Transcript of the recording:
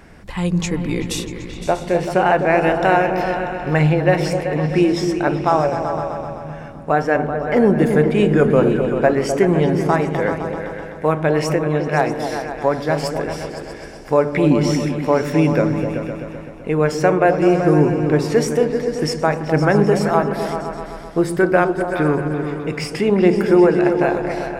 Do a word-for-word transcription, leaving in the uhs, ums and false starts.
Paying tribute. Doctor Saad Ariqat, may he rest in peace and power, was an indefatigable Palestinian fighter for Palestinian rights, for justice, for peace, for freedom. He was somebody who persisted despite tremendous odds, who stood up to extremely cruel attacks.